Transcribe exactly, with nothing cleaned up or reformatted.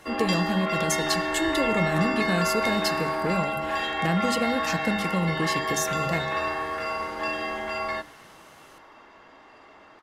때 영향을 받아서 집중적으로 많은 비가 쏟아지겠고요. 남부지방은 가끔 비가 오는 곳이 있겠습니다.